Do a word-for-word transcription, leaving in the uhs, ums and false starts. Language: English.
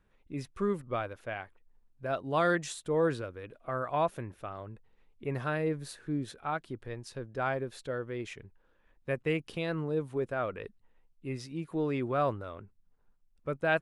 is proved by the fact that large stores of it are often found in hives whose occupants have died of starvation. That they can live without it is equally well known, but that